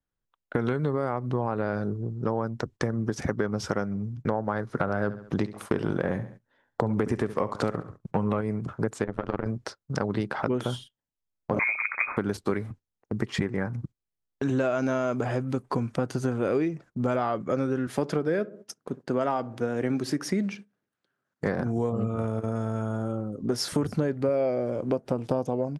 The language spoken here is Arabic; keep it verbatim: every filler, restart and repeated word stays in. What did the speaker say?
كلمني بقى يا عبدو على لو انت بتعمل بتحب مثلا نوع معين في الالعاب، ليك في ال competitive اكتر اونلاين، حاجات زي فالورنت، او ليك حتى بص، ولا في الستوري بتشيل يعني. لا انا بحب الكومباتيتيف قوي. بلعب انا دي الفتره ديت كنت بلعب ريمبو سيكس سيج yeah. و بس فورتنايت بقى بطلتها طبعا.